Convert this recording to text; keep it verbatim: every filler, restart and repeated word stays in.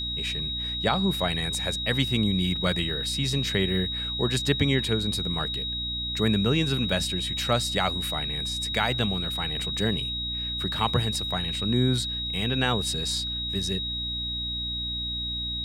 Yahoo Finance has everything you need, whether you're a seasoned trader or just dipping your toes into the market. Join the millions of investors who trust Yahoo Finance to guide them on their financial journey. For comprehensive financial news and analysis, visit